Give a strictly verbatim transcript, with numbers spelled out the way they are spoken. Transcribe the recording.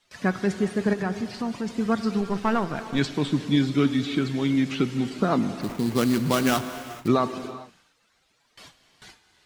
Kwestie segregacji to są kwestie bardzo długofalowe. Nie sposób nie zgodzić się z moimi przedmówcami. To są zaniedbania lat